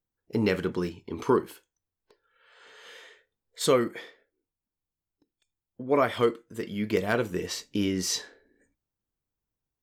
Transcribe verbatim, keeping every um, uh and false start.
inevitably improve. So what I hope that you get out of this is